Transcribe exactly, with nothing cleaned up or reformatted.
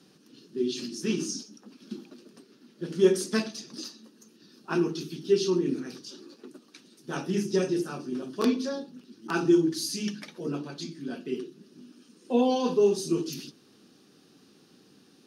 The issue is this, that we expected a notification in writing that these judges have been appointed and they would seek on a particular day. All those notifications